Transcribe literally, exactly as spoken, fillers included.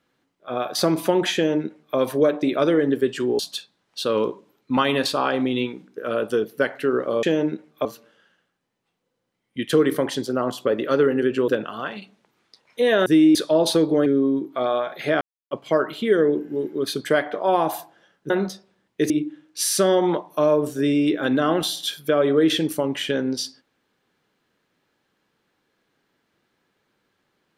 uh, some function of what the other individuals, so minus I meaning uh, the vector of, of utility functions announced by the other individual than I. And these also going to uh, have a part here, we'll, we'll subtract off, and it's the sum of the announced valuation functions